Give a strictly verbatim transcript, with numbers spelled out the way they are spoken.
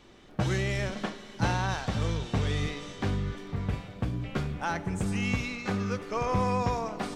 When I awake, I can see the course